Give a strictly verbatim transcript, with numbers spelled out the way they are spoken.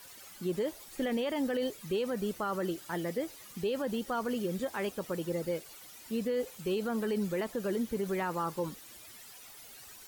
இது சில நேரங்களில் தேவ தீபாவளி அல்லது தேவ தீபாவளி என்று அழைக்கப்படுகிறது. இது தெய்வங்களின் விளக்குகளின் திருவிழாவாகும்.